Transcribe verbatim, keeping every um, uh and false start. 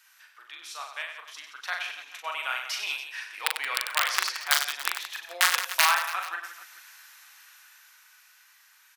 Produced on bankruptcy protection in twenty nineteen, the opioid crisis has been linked to more than five hundred